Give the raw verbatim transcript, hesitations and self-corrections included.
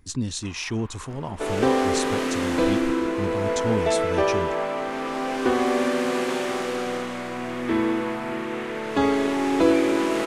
Business is sure to fall off for a lot of respectable people who buy toys for their children.